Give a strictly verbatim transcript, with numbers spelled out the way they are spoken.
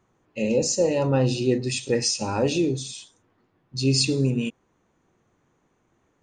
"Essa é a magia dos presságios?" disse o menino.